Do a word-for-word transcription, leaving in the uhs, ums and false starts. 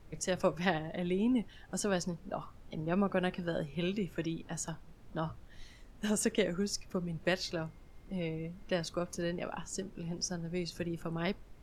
til at få være alene. Og så var jeg sådan, nå, jamen jeg må godt nok have været heldig, fordi altså, nå. Og så kan jeg huske på min bachelor, øh, da jeg skulle op til den, jeg var simpelthen så nervøs, fordi for mig